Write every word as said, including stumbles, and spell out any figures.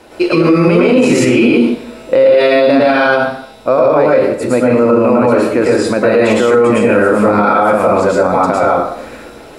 Maisie, and uh, oh wait, it's making a little noise because my dad stroke tuner from my iPhones up on top.